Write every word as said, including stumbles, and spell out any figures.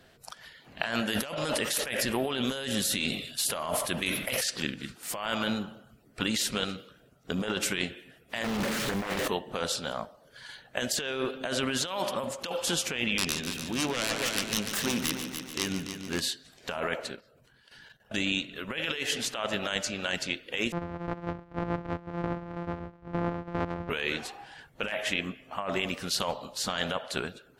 And the government expected all emergency staff to be excluded, firemen, policemen, the military, and the medical personnel. And so, as a result of doctors' trade unions, we were actually included in this directive. The regulation started in nineteen ninety-eight, but actually hardly any consultant signed up to it.